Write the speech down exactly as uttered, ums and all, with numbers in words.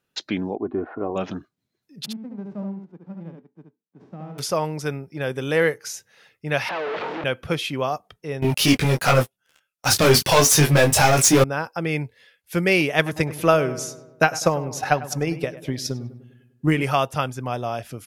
It's been what we do for a living. Do you think the songs, the, you know, the, the style of songs and, you know, the lyrics, you know, help, you know, push you up in keeping a kind of, I suppose, positive mentality on that? I mean, for me, Everything Flows, that song's helped me get through some really hard times in my life of